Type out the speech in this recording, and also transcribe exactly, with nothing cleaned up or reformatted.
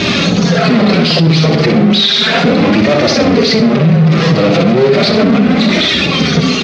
En el transcurs del temps, la propietat ha estat de sempre de la família Casademont.